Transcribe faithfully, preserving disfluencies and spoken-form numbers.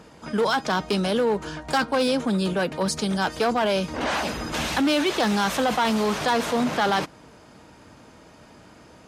လိုအပ်တာပြင်မယ်လို့ကာကွယ်ရေးဝန်ကြီး Lloyd Austin ကပြောပါတယ်။အမေရိကန်ကဖိလစ်ပိုင်ကိုတိုင်ဖွန်းကာလာ